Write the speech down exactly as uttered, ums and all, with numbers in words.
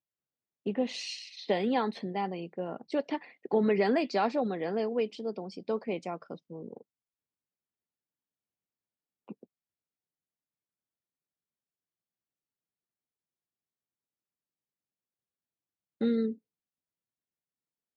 一个神一样存在的一个，就它我们人类只要是我们人类未知的东西都可以叫克苏鲁。嗯。